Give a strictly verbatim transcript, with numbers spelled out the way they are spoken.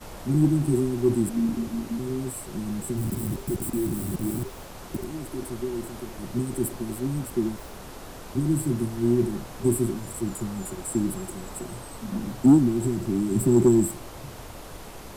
needing to have with these players and some of the picture of the idea. It always gets to really think about not just buzzwords, but what is the value that this is actually trying to achieve in culture? Do you measure it? I feel like there's